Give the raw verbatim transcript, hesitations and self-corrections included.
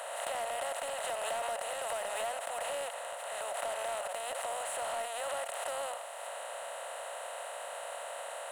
कॅनडातील जंगलामधील वणव्यांपुढे लोकांना अगदी असहाय्य वाटतं.